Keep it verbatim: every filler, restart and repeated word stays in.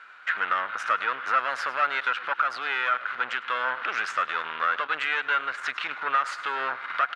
Na stadion. Zaawansowanie też pokazuje, jak będzie to duży stadion. To będzie jeden z tych kilkunastu takich